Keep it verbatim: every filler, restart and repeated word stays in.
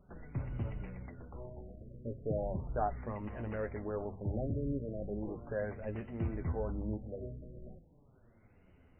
This uh, shot from An American Werewolf in London, and I believe it says, "I didn't mean to call you meatloaf."